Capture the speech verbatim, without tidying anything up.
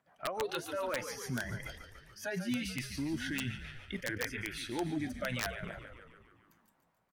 А вот оставайся с нами. Садись и слушай, и тогда тебе все будет понятно.